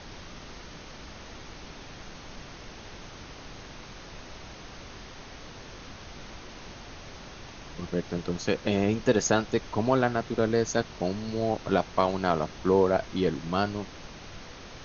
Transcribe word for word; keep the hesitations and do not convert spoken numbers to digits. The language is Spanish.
Correcto, entonces es interesante cómo la naturaleza, cómo la fauna, la flora y el humano